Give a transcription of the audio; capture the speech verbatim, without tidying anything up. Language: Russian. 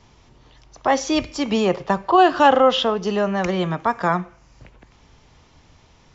спасибо тебе это такое хорошее уделенное время пока